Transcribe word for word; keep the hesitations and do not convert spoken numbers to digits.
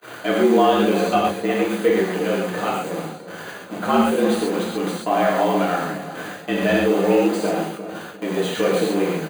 Every line was an outstanding figure to denote confidence. Confidence that was to inspire all Americans, and then the world itself in this choice of leader.